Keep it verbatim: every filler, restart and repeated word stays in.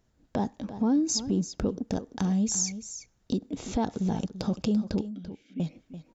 But once we broke the ice, it felt like talking to a friend.